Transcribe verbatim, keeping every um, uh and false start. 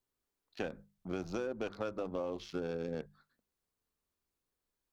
כן, וזה בהחלט דבר ש...